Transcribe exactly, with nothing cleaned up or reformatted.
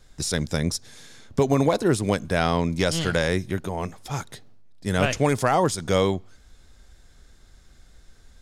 the same things. But when weathers went down yesterday, mm. you're going, fuck. You know, right. twenty-four hours ago,